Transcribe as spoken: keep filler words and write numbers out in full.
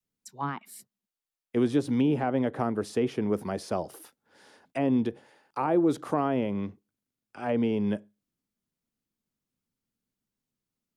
his wife. It was just me having a conversation with myself. And I was crying. I mean,